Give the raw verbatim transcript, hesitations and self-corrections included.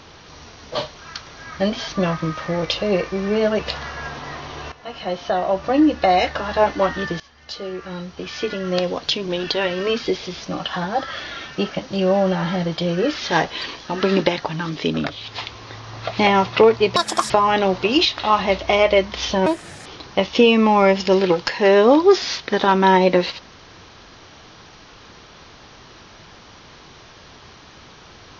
And this is Melbourne Pour too. It really... Okay, so I'll bring you back. I don't want you to, to um, be sitting there watching me doing this. This is not hard. You can, you all know how to do this. So I'll bring you back when I'm finished. Now I've brought you back to the final bit. I have added some, a few more of the little curls that I made of